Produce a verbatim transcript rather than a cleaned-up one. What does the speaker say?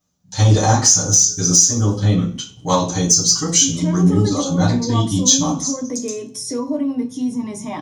Paid access is a single payment, while paid subscription renews automatically each month. Toward the gate, still holding the keys in his hand.